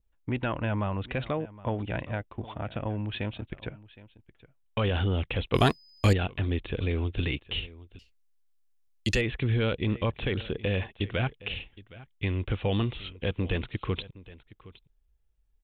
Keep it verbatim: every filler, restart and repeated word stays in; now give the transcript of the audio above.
Mit navn er Magnus Kaslov, og jeg er kurator og museumsinspektør. Og jeg hedder Kasper Wang, og jeg er med til at lave The Lake. I dag skal vi høre en optagelse af et værk, en performance af den danske kunst.